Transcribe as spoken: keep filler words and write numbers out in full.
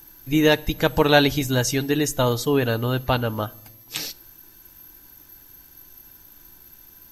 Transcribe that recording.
Didáctica por la legislación del Estado Soberano de Panamá.